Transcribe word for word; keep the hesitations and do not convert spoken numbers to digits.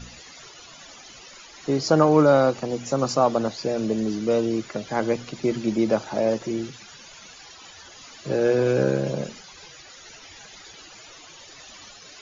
في سنة أولى كانت سنة صعبة نفسيا بالنسبة لي، كان في حاجات كتير جديدة في حياتي. آه،